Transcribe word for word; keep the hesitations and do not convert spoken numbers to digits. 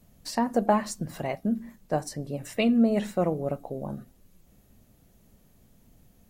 Sa te barsten fretten dat se gjin fin mear feroare koene.